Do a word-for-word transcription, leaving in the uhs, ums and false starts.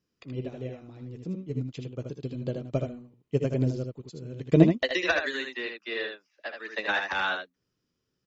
ሜዳሊያ ማግኘትም የምንችልበት እድል እንደነበረ ነው የተገነዘብኩት። ልክ ነኝ? I think I really did give everything I had